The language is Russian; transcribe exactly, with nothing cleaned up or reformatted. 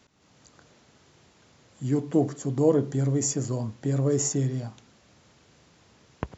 ютуб тюдоры первый сезон первая серия